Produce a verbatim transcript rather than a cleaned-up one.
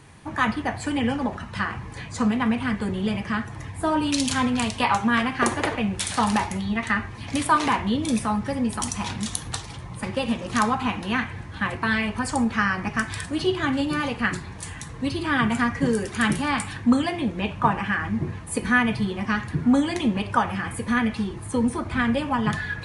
ต้องการที่แบบช่วยในเรื่องระบบขับถ่ายชมแนะนำให้ทานตัวนี้เลยนะคะโซลินทานยังไงแกะออกมานะคะก็จะเป็นซองแบบนี้นะคะในซองแบบนี้หนึ่งซองก็จะมีสองแผงสังเกตเห็นไหมคะว่าแผงนี้หายไปเพราะชมทานนะคะวิธีทานง่ายๆเลยค่ะวิธีทานนะคะคือทานแค่มื้อละหนึ่งเม็ดก่อนอาหารสิบห้านาทีนะคะมื้อละหนึ่งเม็ดก่อนอาหารสิบห้านาทีสูงสุดทานได้วันละ